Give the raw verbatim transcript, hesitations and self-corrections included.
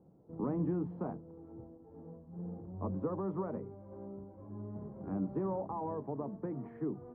Ranges set. Observers ready. And zero hour for the big shoot.